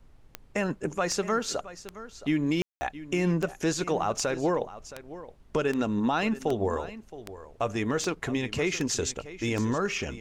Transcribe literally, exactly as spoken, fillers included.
And vice versa. You need that in the physical outside world. But in the mindful world of the immersive communication system, the immersion